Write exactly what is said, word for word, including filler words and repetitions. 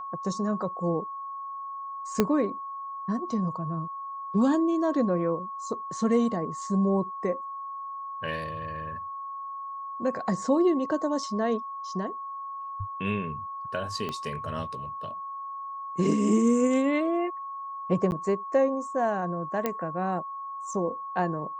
私なんかこう、すごい、なんていうのかな。不安になるのよ。そ、それ以来、相撲って。えなんか、あ、そういう見方はしない、しないー、うん。新しい視点かなと思った。えええ、でも絶対にさ、あの、誰かが、そう、あの、